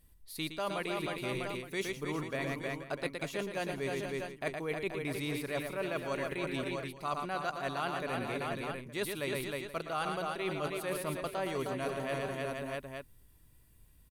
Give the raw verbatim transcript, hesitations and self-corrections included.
ਸੀਤਾਮੜ੍ਹੀ ਵਿਖੇ fish brood bank ਅਤੇ ਕਿਸ਼ਨਗੰਜ ਵਿੱਚ ਐਕੁਐਟਿਕ ਡਿਜ਼ੀਜ਼ ਰੈਫਰਲ ਲੈਬੋਰੇਟਰੀ ਦੀ ਸਥਾਪਨਾ ਦਾ ਐਲਾਨ ਕਰਨਗੇ, ਜਿਸ ਲਈ ਪ੍ਰਧਾਨ ਮੰਤਰੀ ਮਤਸਿਆ ਸੰਪਦਾ ਯੋਜਨਾ ਤਹਿਤ